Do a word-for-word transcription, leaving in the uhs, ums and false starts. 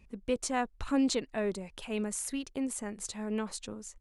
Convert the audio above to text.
The bitter, pungent odour came as sweet incense to her nostrils,